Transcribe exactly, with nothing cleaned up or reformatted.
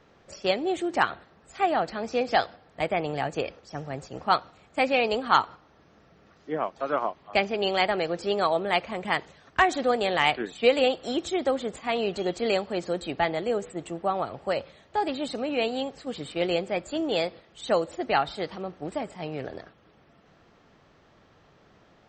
前秘书长蔡耀昌先生来带您了解相关情况。蔡先生您好。你好，大家好。感谢您来到美国之音啊，我们来看看二十多年来，学联一致都是参与这个支联会所举办的六四烛光晚会，到底是什么原因促使学联在今年首次表示他们不再参与了呢？